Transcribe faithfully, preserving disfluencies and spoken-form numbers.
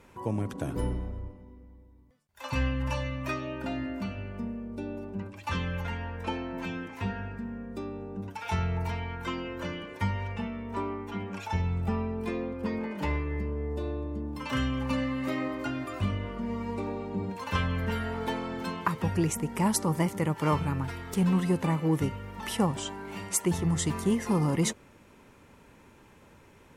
κόμμα επτά. Αποκλειστικά στο δεύτερο πρόγραμμα, καινούριο τραγούδι. Ποιος? Στίχη μουσική Θοδωρής